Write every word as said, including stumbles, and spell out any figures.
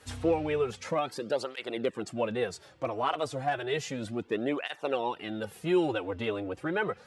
four-wheelers, trucks, it doesn't make any difference what it is. But a lot of us are having issues with the new ethanol in the fuel that we're dealing with. Remember,